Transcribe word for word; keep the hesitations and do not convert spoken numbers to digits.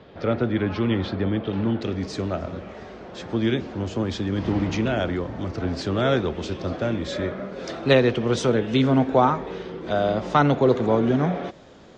Si tratta di regioni a insediamento non tradizionale. Si può dire che non sono insediamento originario, ma tradizionale, dopo settanta anni sì. Lei ha detto, professore, vivono qua, eh, fanno quello che vogliono.